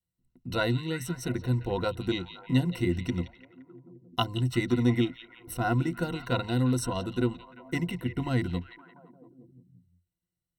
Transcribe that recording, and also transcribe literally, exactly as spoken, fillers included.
Driving licence എടുക്കാൻ പോകാത്തതിൽ ഞാൻ ഖേദിക്കുന്നു. അങ്ങനെ ചെയ്തിരുന്നെങ്കിൽ ഫാമിലി കാറിൽ കറങ്ങാനുള്ള സ്വാതന്ത്ര്യം എനിക്ക് കിട്ടുമായിരുന്നു.